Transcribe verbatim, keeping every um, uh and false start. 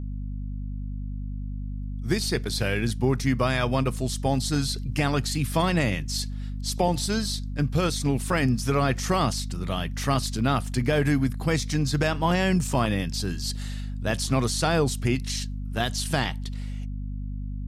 This episode is brought to you by our wonderful sponsors, Galaxy Finance. Sponsors and personal friends that I trust, that I trust enough to go to with questions about my own finances. That's not a sales pitch, that's fact.